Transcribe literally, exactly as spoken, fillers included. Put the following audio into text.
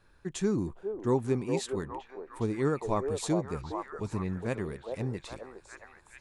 too drove them eastward, for the Iroquois pursued them with an inveterate enmity.